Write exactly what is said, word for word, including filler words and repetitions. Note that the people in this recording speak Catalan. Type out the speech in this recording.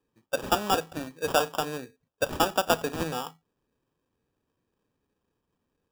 de San Martín de Salcamí, de Santa Caterina,